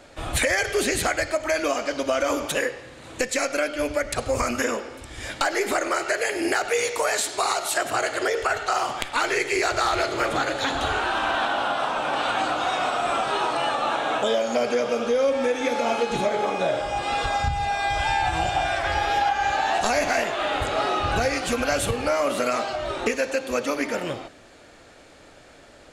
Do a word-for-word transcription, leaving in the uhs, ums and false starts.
फिर तुसी साडे कपड़े लुआ के दोबारा उठे ते चादर के ऊपर ठपवाते हो। अली फरमाते ने नबी को इस बात से फर्क नहीं पड़ता, अली की अदालत में फर्क है। अल्लाह दे बंदे हो, मेरी अदालत फर्क आता है। हाय हाय भाई जुमला सुनना और जरा इधर तवज्जो भी करना।